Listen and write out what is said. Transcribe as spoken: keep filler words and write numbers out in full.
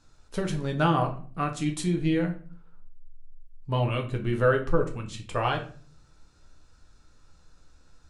Certainly not. Aren't you two here? Mona could be very pert when she tried.